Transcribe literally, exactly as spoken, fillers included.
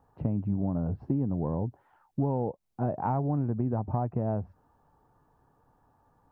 change you want to see in the world. Well, I, I wanted to be the podcast